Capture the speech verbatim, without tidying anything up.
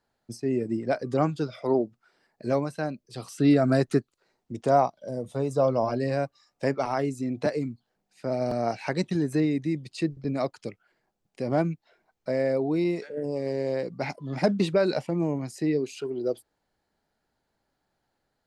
الرومانسية دي، لأ دراما الحروب، اللي هو مثلًا شخصية ماتت بتاع آآ فيزعلوا عليها، فيبقى عايز ينتقم، فالحاجات اللي زي دي بتشدّني أكتر، تمام، آآ و آآ باح ما باحبش بقى الأفلام الرومانسية والشغل ده بص